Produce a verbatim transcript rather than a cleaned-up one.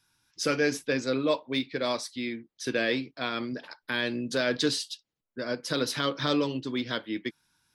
So there's there's a lot we could ask you today, um, and uh, just uh, tell us how how long do we have you?